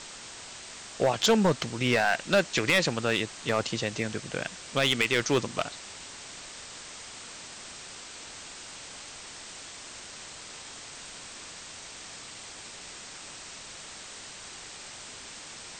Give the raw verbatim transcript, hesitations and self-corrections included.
哇，这么独立啊！那酒店什么的也也要提前订，对不对？万一没地儿住怎么办？